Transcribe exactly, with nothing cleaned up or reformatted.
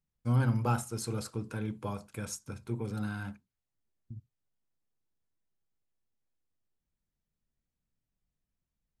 Secondo me non basta solo ascoltare il podcast. Tu cosa ne...